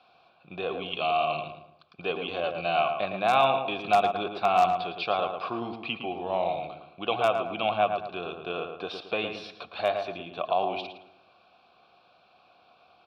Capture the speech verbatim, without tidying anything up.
that we um that we have now. And now is not a good time to try to prove people wrong. We don't have the we don't have the the, the, the space capacity to always